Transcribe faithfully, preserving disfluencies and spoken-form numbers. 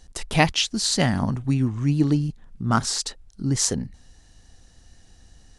To catch the sound, we really must listen.